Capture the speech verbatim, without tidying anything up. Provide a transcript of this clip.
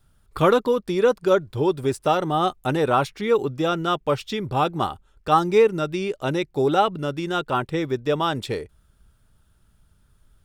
ખડકો તીરથગઢ ધોધ વિસ્તારમાં અને રાષ્ટ્રીય ઉદ્યાનના પશ્ચિમ ભાગમાં કાંગેર નદી અને કોલાબ નદીના કાંઠે વિદ્યમાન છે.